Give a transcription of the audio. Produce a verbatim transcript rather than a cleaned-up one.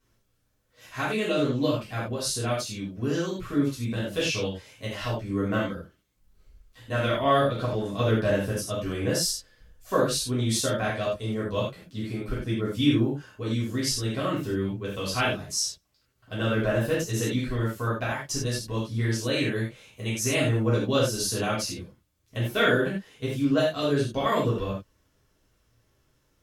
Having another look at what stood out to you will prove to be beneficial and help you remember. Now, there are a couple of other benefits of doing this. First, when you start back up in your book, you can quickly review what you've recently gone through with those highlights. Another benefit is that you can refer back to this book years later and examine what it was that stood out to you. And third, if you let others borrow the book,